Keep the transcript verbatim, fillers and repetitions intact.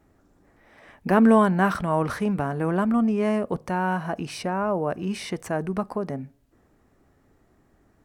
גם לא אנחנו ההולכים בה, לעולם לא נהיה אותה האישה או האיש שצעדו בה קודם.